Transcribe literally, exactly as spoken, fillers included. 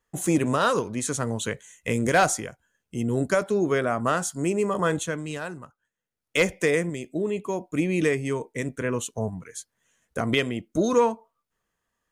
confirmado, dice San José, en gracia, y nunca tuve la más mínima mancha en mi alma. Este es mi único privilegio entre los hombres. También mi puro